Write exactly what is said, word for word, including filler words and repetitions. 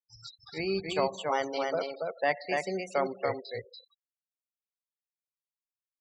Reach of my neighbor practicing from trumpet.